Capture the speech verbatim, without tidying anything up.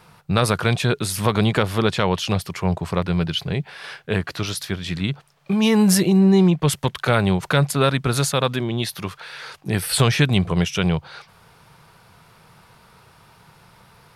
Na zakręcie z wagonika wyleciało trzynastu członków Rady Medycznej, którzy stwierdzili, między innymi po spotkaniu w Kancelarii Prezesa Rady Ministrów w sąsiednim pomieszczeniu